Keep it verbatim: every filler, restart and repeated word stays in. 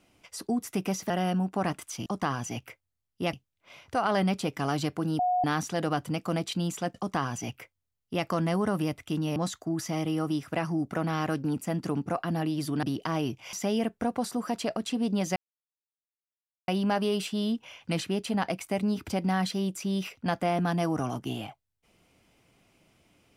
Z úcty ke svému poradci otázek. Jak? To ale nečekala, že po ní následovat nekonečný sled otázek. Jako neurovědkyně mozků sériových vrahů pro Národní centrum pro analýzu na B I Sayer pro posluchače očividně zajímavější než většina externích přednášejících na téma neurologie.